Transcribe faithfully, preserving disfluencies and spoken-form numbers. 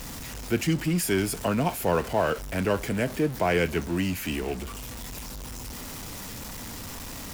The two pieces are not far apart and are connected by a debris field.